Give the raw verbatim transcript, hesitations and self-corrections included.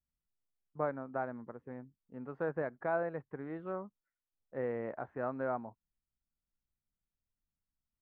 Bueno, dale, me parece bien. Y entonces de acá del estribillo, eh, ¿hacia dónde vamos?